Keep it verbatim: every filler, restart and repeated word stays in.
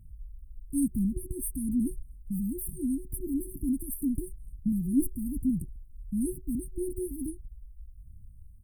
ఈ కంప్యూటర్ స్టోరీలో వయసు ఎంత ఉన్నది కనిపిస్తుంటే నా వల్ల కావట్లేదు. ఏ పని పూర్తి అవ్వదు.